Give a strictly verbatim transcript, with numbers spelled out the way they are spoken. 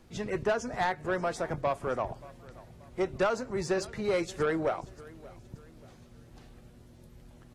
It doesn't act very much like a buffer at all. It doesn't resist pH very well.